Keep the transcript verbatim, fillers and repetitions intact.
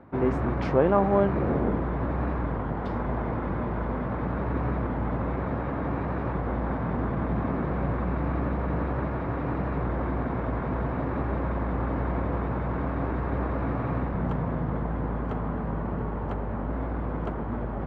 Den nächsten Trailer holen.